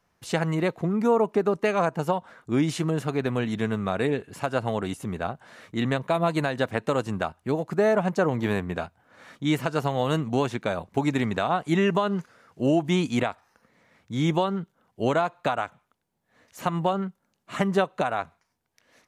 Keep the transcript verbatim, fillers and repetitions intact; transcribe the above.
없이 한 일에 공교롭게도 때가 같아서 의심을 서게 됨을 이르는 말을 사자성어로 있습니다. 일명 까마귀 날자 배 떨어진다. 요거 그대로 한자로 옮기면 됩니다. 이 사자성어는 무엇일까요? 보기 드립니다. 일 번 오비일악, 이 번 오락가락, 삼 번 한젓가락.